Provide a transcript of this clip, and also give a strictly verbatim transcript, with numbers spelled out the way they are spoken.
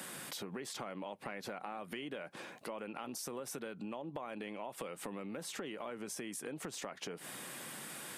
To rest home operator Arvida got an unsolicited, non-binding offer from a mystery overseas infrastructure